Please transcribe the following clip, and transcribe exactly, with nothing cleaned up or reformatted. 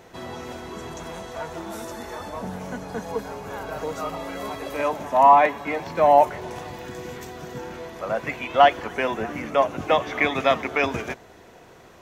Built by Ian Stark. Well, I think he'd like to build it. He's not not skilled enough to build it.